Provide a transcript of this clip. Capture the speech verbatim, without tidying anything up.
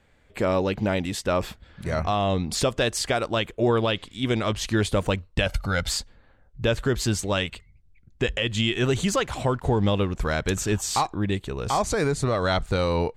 Uh, like nineties stuff, yeah. Um, stuff that's got it like, or like even obscure stuff like Death Grips. Death Grips is like the edgy. Like he's like hardcore melded with rap. It's it's I'll, ridiculous. I'll say this about rap though: